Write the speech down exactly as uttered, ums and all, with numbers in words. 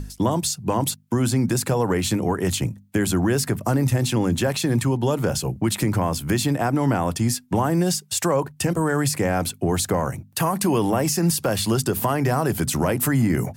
lumps, bumps, bruising, discoloration, or itching. There's a risk of unintentional injection into a blood vessel, which can cause vision abnormalities, blindness, stroke, temporary scabs, or scarring. Talk to a licensed specialist to find out if it's right for you.